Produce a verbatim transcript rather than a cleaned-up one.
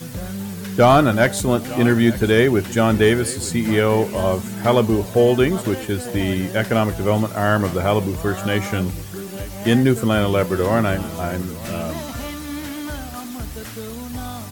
Don, an excellent interview today with John Davis, the C E O of Qalipu Holdings, which is the economic development arm of the Qalipu First Nation in Newfoundland and Labrador. And I'm, I'm um,